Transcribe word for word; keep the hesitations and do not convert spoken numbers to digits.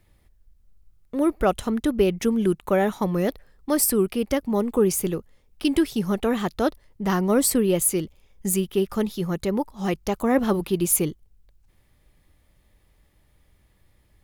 মোৰ প্ৰথমটো বেডৰুম লুট কৰাৰ সময়ত মই চোৰকেইটাক মন কৰিছিলোঁ কিন্তু সিহঁতৰ হাতত ডাঙৰ ছুৰী আছিল যিকেইখন সিহঁতে মোক হত্যা কৰাৰ ভাবুকি দিছিল।